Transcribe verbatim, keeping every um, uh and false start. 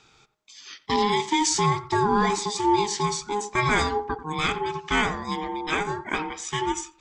El edificio tuvo a sus inicios instalado un popular mercado denominado Almacenes